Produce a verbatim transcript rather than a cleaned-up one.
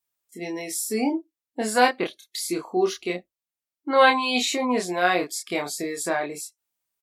Твиный сын заперт в психушке, но они еще не знают, с кем связались.